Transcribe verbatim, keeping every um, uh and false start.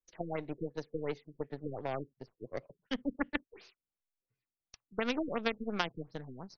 time because this relationship is not long this year. Then we go over to the Michelson house.